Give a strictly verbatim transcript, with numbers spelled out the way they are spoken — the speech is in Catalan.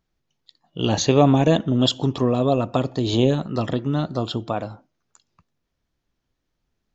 La seva mare només controlava la part Egea del regne del seu pare.